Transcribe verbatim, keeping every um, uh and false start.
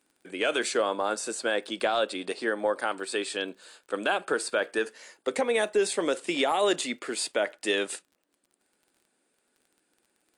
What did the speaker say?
the other show I'm on, Systematic Geekology, to hear more conversation from that perspective. But coming at this from a theology perspective,